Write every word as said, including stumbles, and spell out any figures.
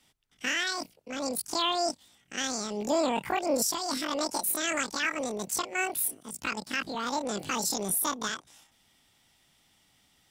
Hi, my name's Carrie. I am doing a recording to show you how to make it sound like Alvin and the Chipmunks. That's probably copyrighted, and I probably shouldn't have said that.